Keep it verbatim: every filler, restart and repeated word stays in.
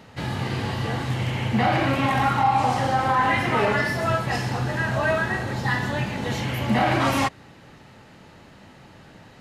No, do we have a call to the line? First of all, it's got coconut oil in it, which naturally conditions the water.